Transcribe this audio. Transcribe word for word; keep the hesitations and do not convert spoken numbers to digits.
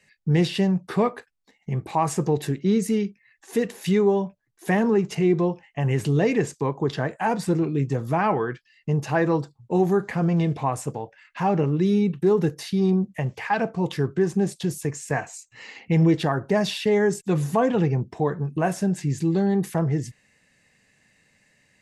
Mission Cook, Impossible to Easy, Fit Fuel, Family Table, and his latest book, which I absolutely devoured, entitled Overcoming Impossible, How to Lead, Build a Team, and Catapult Your Business to Success, in which our guest shares the vitally important lessons he's learned from his